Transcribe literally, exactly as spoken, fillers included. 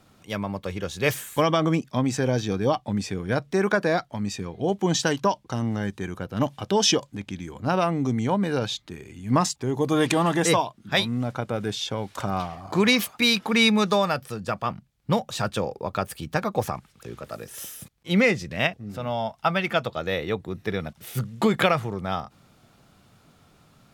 山本博です。この番組お店ラジオではお店をやっている方やお店をオープンしたいと考えている方の後押しをできるような番組を目指しています。ということで今日のゲスト、はい、どんな方でしょうか。クリスピークリームドーナツジャパンの社長若槻貴子さんという方です。イメージね、うん、そのアメリカとかでよく売ってるようなすっごいカラフルな